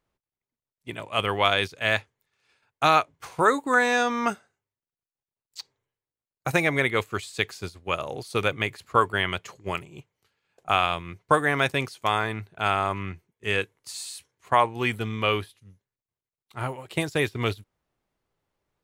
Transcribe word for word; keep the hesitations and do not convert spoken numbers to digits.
you know, otherwise, eh. Uh, program, I think I'm going to go for six as well. So that makes program a twenty. Um, program, I think, is fine. Um, it's probably the most, I can't say it's the most